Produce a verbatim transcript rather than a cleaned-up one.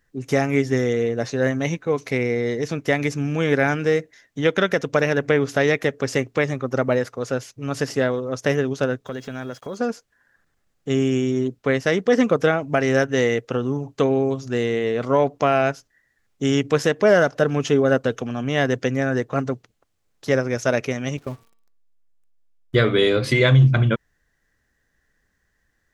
el tianguis de la Ciudad de México, que es un tianguis muy grande. Y yo creo que a tu pareja le puede gustar, ya que pues ahí puedes encontrar varias cosas. No sé si a, a ustedes les gusta coleccionar las cosas. Y pues ahí puedes encontrar variedad de productos, de ropas. Y pues se puede adaptar mucho igual a tu economía, dependiendo de cuánto quieras gastar aquí en México. Ya veo, sí, a mí, a mí